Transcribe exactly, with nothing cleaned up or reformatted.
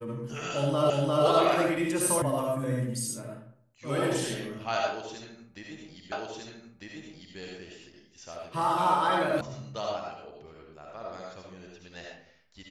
Onlar onlarla gelince sonra falan filan gibisinden. Öyle bir şey mi? Hayır, o senin dediğin İB, o senin dediğin İ B F işte. Ha ha aynen. Da hani o bölümler var. Ben kamu yönetimine